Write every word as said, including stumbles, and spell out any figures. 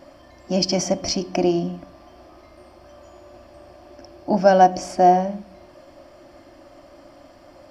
Ještě se přikryj. Uveleb se